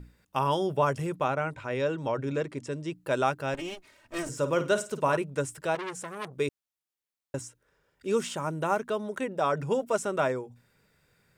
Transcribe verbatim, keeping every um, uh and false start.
आउं वाढे पारां ठाहियल modular kitchen जी कलाकारी ऐं ज़बर्दस्त बारीक़ दस्तकारीअ सां बेहदि खुशि थियसि। इहो शानदार कमु मूंखे ॾाढो पसंदि आयो।